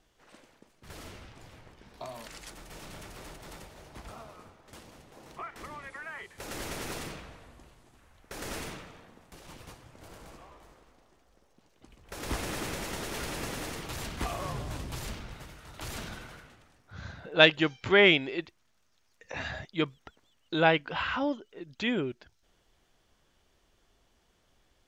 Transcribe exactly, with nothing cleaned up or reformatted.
Oh. I'm throwing a grenade! Like your brain, it, your, like how, dude.